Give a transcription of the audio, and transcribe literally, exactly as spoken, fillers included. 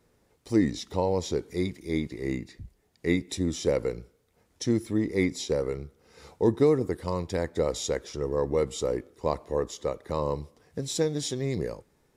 Please call us at eight eight eight, eight two seven, two three eight seven or go to the Contact Us section of our website, clock parts dot com, and send us an email.